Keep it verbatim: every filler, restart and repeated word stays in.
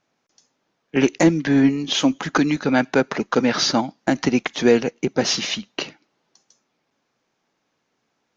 Les Mbun sont plus connus comme un peuple commerçant, intellectuel et pacifique.